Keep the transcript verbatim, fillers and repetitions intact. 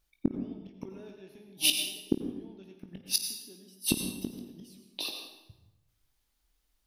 Le monde bipolaire est réunion des républiques socialistes soviétiques dissoutes.